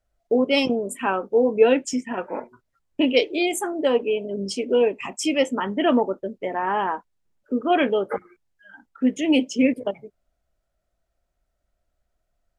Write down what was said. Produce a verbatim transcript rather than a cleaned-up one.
오뎅 사고 멸치 사고 그러니까 일상적인 음식을 다 집에서 만들어 먹었던 때라 그거를 넣어서 그 중에 제일 좋았어요.